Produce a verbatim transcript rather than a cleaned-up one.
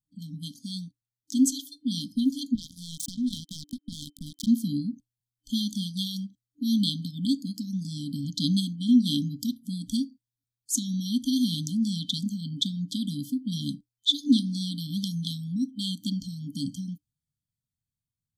làm việc hơn. Chính sách phúc lợi khuyến khích mọi người sống lại tại phúc lợi của chính phủ. Theo thời gian, quan niệm đạo đức của con người đã trở nên biến dị một cách vô thức. Sau mấy thế hệ những người trưởng thành trong chế độ phúc lợi, rất nhiều người đã dần dần mất đi tinh thần tự thân.